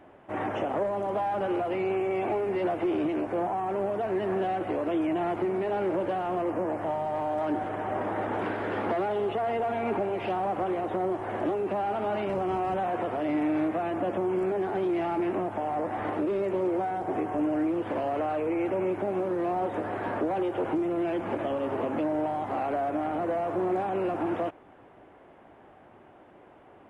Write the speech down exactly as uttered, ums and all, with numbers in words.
شهر رمضان الذي أنزل فيه القرآن هدى للناس وبينات من الهدى والفرقان فمن شهد منكم الشهر فليصم ومن كان مريضا على سفر فعدة من أيام أخر يريد الله بكم اليسر ولا يريد بكم العسر ولتكملوا العدة ولتكبروا الله على ما هداكم لعلكم تشكرون.